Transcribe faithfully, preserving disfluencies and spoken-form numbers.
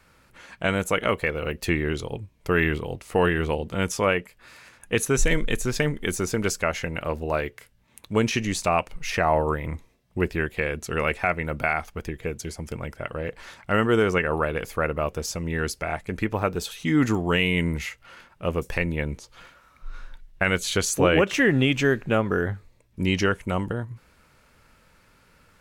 And it's like, okay, they're like two years old, three years old, four years old. And it's like, it's the same, it's the same, it's the same discussion of like, when should you stop showering with your kids or like having a bath with your kids or something like that, right? I remember there was like a Reddit thread about this some years back, and people had this huge range of opinions. And it's just like, what's your knee-jerk number? Knee-jerk number?